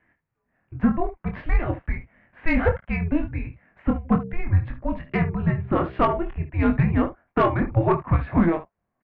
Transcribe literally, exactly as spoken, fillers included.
ਜਦੋਂ ਪਿਛਲੇ ਹਫ਼ਤੇ ਸਿਹਤ ਕੇਂਦਰ ਦੀ ਸੰਪत्ति ਵਿੱਚ ਕੁਝ ਐਂਬੂਲੈਂਸਾਂ ਸ਼ਾਮਲ ਕੀਤੀਆਂ ਗਈਆਂ ਤਾਂ ਮੈਂ ਬਹੁਤ ਖੁਸ਼ ਹੋਇਆ।